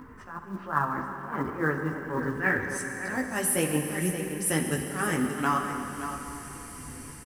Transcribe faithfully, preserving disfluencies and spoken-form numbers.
Stopping flowers and irresistible desserts. Start by saving thirty percent with Prime on all